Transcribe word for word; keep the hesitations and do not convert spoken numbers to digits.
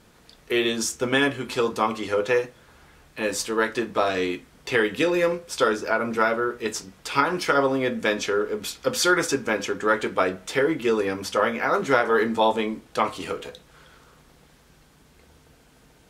It is The Man Who Killed Don Quixote, and it's directed by Terry Gilliam, stars Adam Driver. It's a time-traveling adventure, abs absurdist adventure, directed by Terry Gilliam, starring Adam Driver, involving Don Quixote.